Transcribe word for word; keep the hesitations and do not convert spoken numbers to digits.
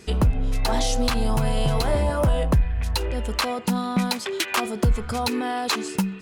Wash me away, away, away. Difficult times, over difficult measures.